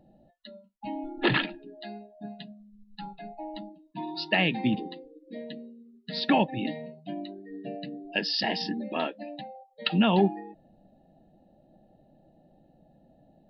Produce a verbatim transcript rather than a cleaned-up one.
Stag beetle. Scorpion. Assassin bug. No.